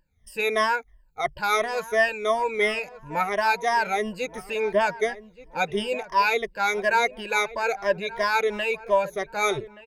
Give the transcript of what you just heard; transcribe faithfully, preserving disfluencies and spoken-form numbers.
सेना अठारह सय नओ मे महाराजा रणजीत सिंहक अधीन आयल कांगड़ा किला पर अधिकार नहि कऽ सकल।